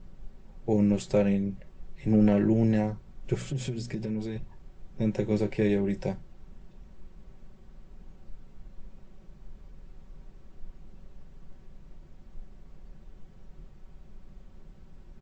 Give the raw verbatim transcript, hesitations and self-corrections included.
o no estar en, en una luna. Yo, yo es que ya no sé tanta cosa que hay ahorita.